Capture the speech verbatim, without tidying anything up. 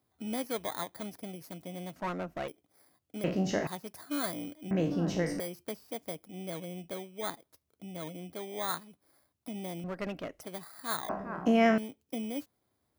measurable outcomes can be something in the form of like making sure it has a time, making sure it's very specific, knowing the what, knowing the why, and then we're going to get to the how. And in this